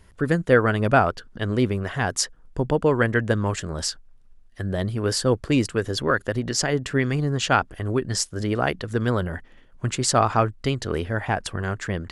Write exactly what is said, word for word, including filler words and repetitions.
prevent their running about and leaving the hats, Popopo rendered them motionless. And then he was so pleased with his work that he decided to remain in the shop and witness the delight of the milliner when she saw how daintily her hats were now trimmed.